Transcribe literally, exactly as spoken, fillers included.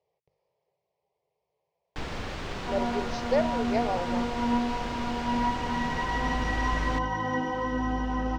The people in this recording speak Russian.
Моргенштерн «Я волна».